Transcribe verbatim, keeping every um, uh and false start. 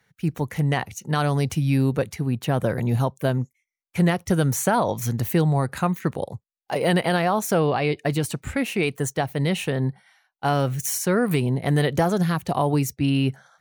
people connect not only to you, but to each other, and you help them connect to themselves and to feel more comfortable. I, and, and I also, I, I just appreciate this definition of serving, and that it doesn't have to always be